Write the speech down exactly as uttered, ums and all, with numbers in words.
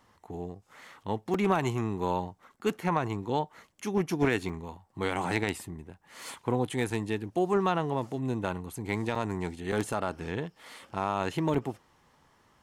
고, 어, 뿌리만 흰 거, 끝에만 흰 거, 쭈글쭈글해진 거, 뭐 여러 가지가 있습니다. 그런 것 중에서 이제 좀 뽑을 만한 것만 뽑는다는 것은 굉장한 능력이죠. 열사라들. 아, 흰머리 뽑